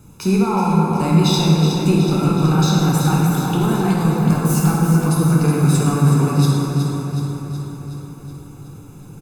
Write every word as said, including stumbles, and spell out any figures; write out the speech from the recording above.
Tkiva da je više tip ponašanja stvari strukture nego da se tako postupati oni koji su novi u političkom.